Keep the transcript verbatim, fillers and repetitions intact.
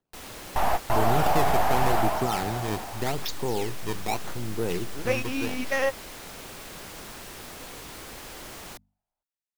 The initial September decline has just caused the bottom break. Ladies